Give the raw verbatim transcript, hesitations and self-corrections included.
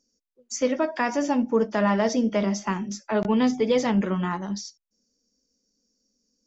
Conserva cases amb portalades interessants, algunes d'elles enrunades.